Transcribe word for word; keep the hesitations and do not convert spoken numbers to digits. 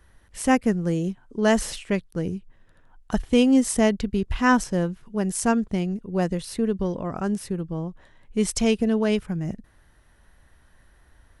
Secondly, less strictly, a thing is said to be passive when something, whether suitable or unsuitable, is taken away from it.